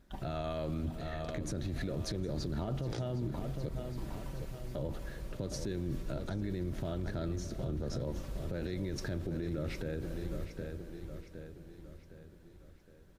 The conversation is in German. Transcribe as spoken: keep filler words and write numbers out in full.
Ähm, da gibt es natürlich viele Optionen, die auch so einen Hardtop haben, so, auch trotzdem äh, angenehm fahren kannst und was auch bei Regen jetzt kein Problem darstellt.